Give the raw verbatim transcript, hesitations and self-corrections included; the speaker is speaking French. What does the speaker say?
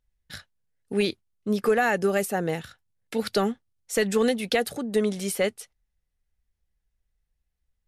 Oui, Nicolas adorait sa mère. Pourtant, cette journée du quatre août deux mille dix-sept,